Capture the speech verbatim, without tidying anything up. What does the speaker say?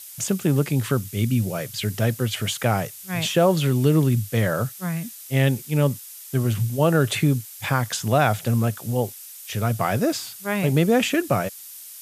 simply looking for baby wipes or diapers for Sky. Right. The shelves are literally bare. Right. And, you know, there was one or two packs left. And I'm like, well, should I buy this? Right. Like maybe I should buy it.